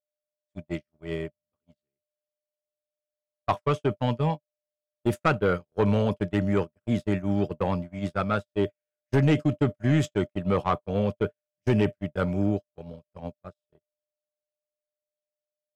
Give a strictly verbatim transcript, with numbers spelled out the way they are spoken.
sous des jouets brisés. Parfois, cependant, des fadeurs remontent des murs gris et lourds d'ennuis amassés. Je n'écoute plus ce qu'ils me racontent, je n'ai plus d'amour pour mon temps passé.